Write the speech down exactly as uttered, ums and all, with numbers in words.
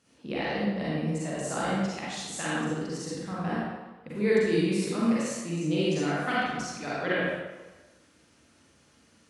he added, bending his head aside to catch the sounds of the distant combat. If we are to be of use to Uncas, these knaves in our front must be got rid of.